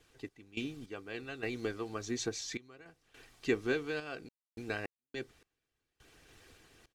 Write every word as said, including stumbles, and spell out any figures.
και τιμή για μένα να είμαι εδώ μαζί σας σήμερα και βέβαια να είμαι